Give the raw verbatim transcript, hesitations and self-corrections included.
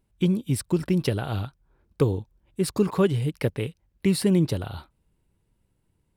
ᱤᱧ ᱤᱥᱠᱩᱞ ᱛᱤᱧ ᱪᱟᱞᱟᱜᱼᱟ ᱛᱚ ᱤᱥᱠᱩᱞ ᱠᱷᱚᱡ ᱦᱮᱡ ᱠᱟᱛᱮ ᱴᱤᱭᱩᱥᱚᱱᱤᱧ ᱪᱟᱞᱟᱜᱼᱟ ᱾